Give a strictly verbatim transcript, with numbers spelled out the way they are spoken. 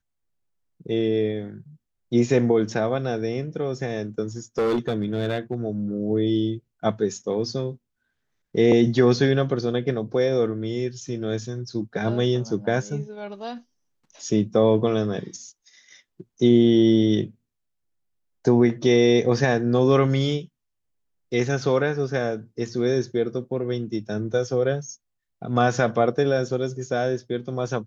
eh, y se embolsaban adentro, o sea, entonces todo el camino era como muy apestoso. Eh, yo soy una persona que no puede dormir si no es en su cama Todo y en por la su casa. nariz, ¿verdad? Sí, todo con la nariz. Y tuve que, o sea, no dormí esas horas, o sea, estuve despierto por veintitantas horas, más aparte de las horas que estaba despierto, más